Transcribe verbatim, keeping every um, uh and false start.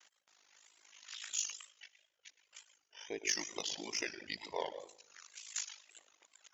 Хочу послушать Би два.